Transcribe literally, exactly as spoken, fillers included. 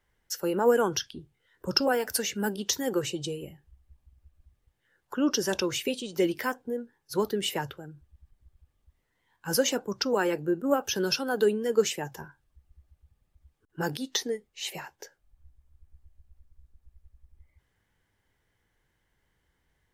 swoje małe rączki. Poczuła, jak coś magicznego się dzieje. Klucz zaczął świecić delikatnym, złotym światłem. A Zosia poczuła, jakby była przenoszona do innego świata. Magiczny świat.